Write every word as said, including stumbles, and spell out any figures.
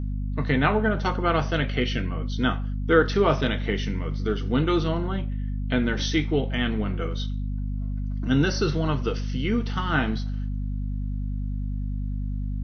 Okay, now we're going to talk about authentication modes. Now, there are two authentication modes. There's Windows only, and there's S Q L and Windows. And this is one of the few times